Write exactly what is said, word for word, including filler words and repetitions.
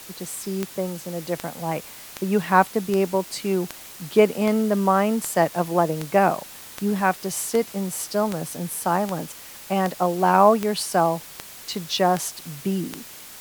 to see things in a different light. But you have to be able to get in the mindset of letting go. You have to sit in stillness and silence and allow yourself to just be.